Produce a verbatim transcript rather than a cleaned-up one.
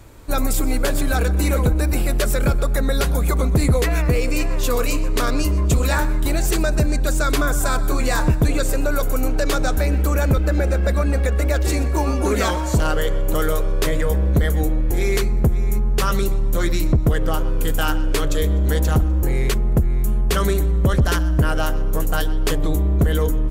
La Miss Universo y la retiro. Yo te dije de hace rato que me la cogió contigo. Baby, shorty, mami, chula. Quiero encima de mí toda esa masa tuya. Tú y yo haciéndolo con un tema de aventura. No te me despego ni que tenga chikungunya. Tú no sabes todo lo que yo me busqué. Mami, estoy dispuesto a que esta noche me echa. No me importa nada con tal que tú me lo